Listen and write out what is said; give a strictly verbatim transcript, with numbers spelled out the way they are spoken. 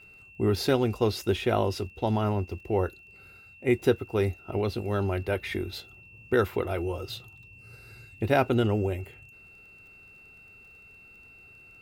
We were sailing close to the shallows of Plum Island to port. Atypically, I wasn't wearing my deck shoes. Barefoot I was. It happened in a wink.